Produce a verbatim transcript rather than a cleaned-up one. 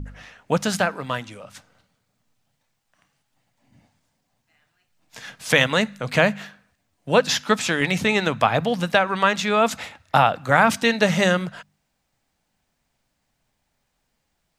What does that remind you of? Family, okay. What scripture, anything in the Bible that that reminds you of? Uh, graft into him,